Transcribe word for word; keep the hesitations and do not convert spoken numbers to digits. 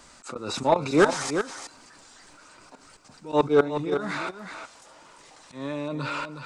For the small gear, here, ball bearing here, and